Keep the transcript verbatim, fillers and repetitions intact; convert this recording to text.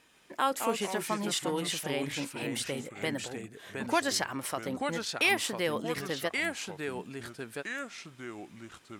Oud-voorzitter van Historische Vereniging Heemstede-Bennebroek. Een korte samenvatting. In het eerste deel ligt de wet...